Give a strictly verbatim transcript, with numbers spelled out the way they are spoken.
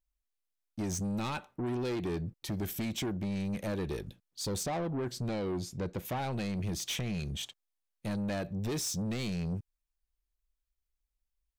is not related to the feature being edited. So SOLIDWORKS knows that the file name has changed and that this name